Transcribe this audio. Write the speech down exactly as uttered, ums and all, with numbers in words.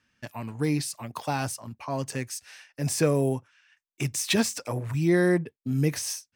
on race, on class, on politics. And so it's just a weird mix